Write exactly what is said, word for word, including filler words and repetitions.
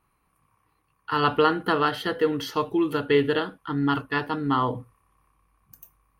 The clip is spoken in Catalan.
A la planta baixa té un sòcol de pedra emmarcat amb maó.